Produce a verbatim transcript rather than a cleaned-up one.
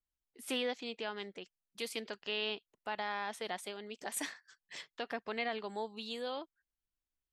Sí, definitivamente. Yo siento que para hacer aseo en mi casa toca poner algo movido